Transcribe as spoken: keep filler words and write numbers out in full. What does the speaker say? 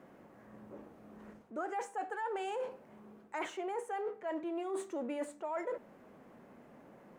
दो हज़ार सत्रह में एक्शनेशन कंटिन्यूज टू बी इंस्टॉल्ड।